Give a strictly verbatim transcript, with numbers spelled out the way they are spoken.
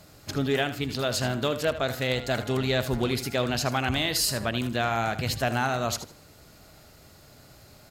Conduiran fins a les dotze per fer tertúlia futbolística una setmana més. Venim d'aquesta anada dels